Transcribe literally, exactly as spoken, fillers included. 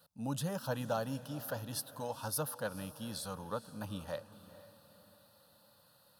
مجھے خریداری کی فہرست کو حذف کرنے کی ضرورت نہیں ہے۔